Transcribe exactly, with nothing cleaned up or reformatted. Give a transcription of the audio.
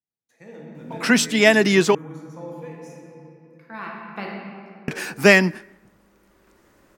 Christianity is all then